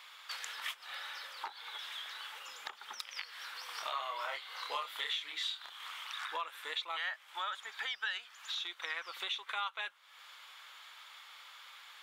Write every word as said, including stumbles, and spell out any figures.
Oh, hey, what a fish, Reese. What a fish, lad. Yeah, well, it's my P B. Superb, official carpet.